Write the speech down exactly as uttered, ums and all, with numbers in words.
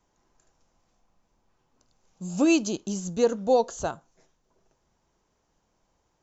выйди из сбербокса